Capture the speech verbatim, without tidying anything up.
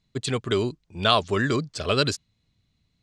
వచ్చినప్పుడు నా వొళ్ళు జలదరిస్తుంది.